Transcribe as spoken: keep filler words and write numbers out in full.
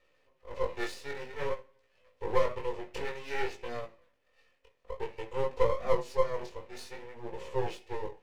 from this city here. Been rapping over twenty years now. I've been in a group called Outsiders from this city. We were the first to